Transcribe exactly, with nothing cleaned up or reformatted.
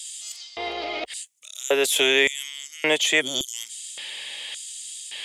بعد تو دیگه مونه چی برام